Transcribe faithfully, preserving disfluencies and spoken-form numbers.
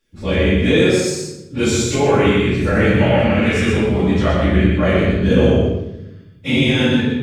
play this. The story is very long. Like I said, the chapter you didn't write in the middle. And